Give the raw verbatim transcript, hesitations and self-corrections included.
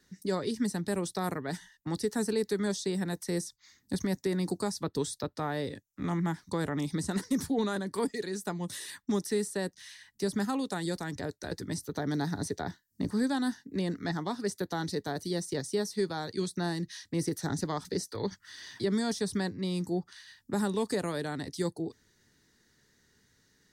joo, ihmisen perustarve, mutta sittenhän se liittyy myös siihen, että siis jos miettii niin kuin kasvatusta tai, no mä koiran ihmisenä niin puhun aina koirista, mutta, mutta siis se, että jos me halutaan jotain käyttäytymistä tai me nähdään sitä niin kuin hyvänä, niin mehän vahvistetaan sitä, että jes, jes, jes, hyvä, just näin, niin sittenhän se vahvistuu. Ja myös jos me niin kuin vähän lokeroidaan, että joku